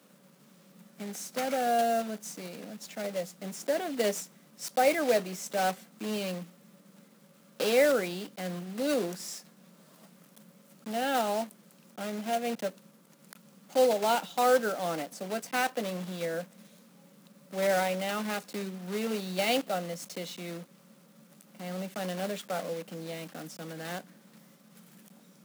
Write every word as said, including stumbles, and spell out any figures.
instead of, let's see, let's try this. Instead of this spiderwebby stuff being airy and loose, now I'm having to pull a lot harder on it. So what's happening here, where I now have to really yank on this tissue? Okay, let me find another spot where we can yank on some of that.